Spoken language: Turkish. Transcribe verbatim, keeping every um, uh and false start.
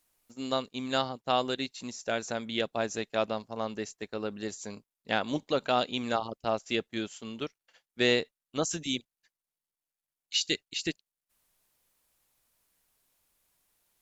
azından imla hataları için istersen bir yapay zekadan falan destek alabilirsin. Yani mutlaka imla hatası yapıyorsundur ve nasıl diyeyim? İşte işte